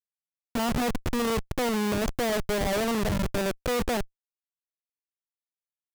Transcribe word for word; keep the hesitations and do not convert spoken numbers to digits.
más